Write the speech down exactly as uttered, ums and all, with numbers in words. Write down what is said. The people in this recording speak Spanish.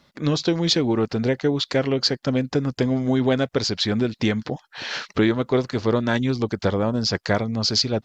No estoy muy seguro, tendría que buscarlo exactamente, no tengo muy buena percepción del tiempo, pero yo me acuerdo que fueron años lo que tardaron en sacar, no sé si la